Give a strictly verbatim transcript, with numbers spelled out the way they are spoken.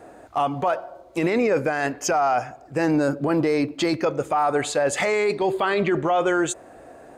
Um, but in any event, uh, then the, one day Jacob the father says, hey, go find your brothers.